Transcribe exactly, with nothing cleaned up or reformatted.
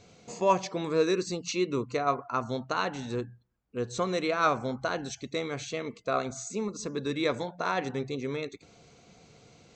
forte como verdadeiro sentido, que é a, a vontade de a vontade dos que temem Hashem, que está lá em cima da sabedoria, a vontade do entendimento,